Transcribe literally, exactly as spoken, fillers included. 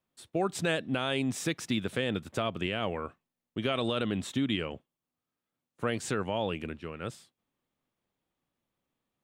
Sportsnet nine sixty, The Fan at the top of the hour. We got to let him in studio. Frank Seravalli going to join us.